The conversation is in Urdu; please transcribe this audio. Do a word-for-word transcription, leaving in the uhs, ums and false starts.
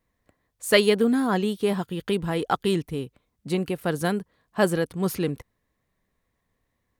سیدنا علی کے حقیقی بھائی عقیل تھے جن کے فرزند حضرت مسلم تھے۔